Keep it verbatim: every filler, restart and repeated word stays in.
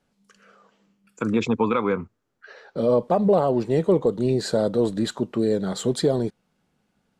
Srdečne pozdravujem. Pán Blaha, už niekoľko dní sa dosť diskutuje na sociálnych